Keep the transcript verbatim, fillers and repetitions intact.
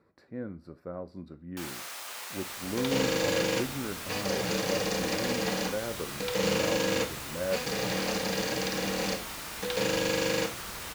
tens of thousands of years, which looms on our ignorant eyes beyond fathom the mountains of madness.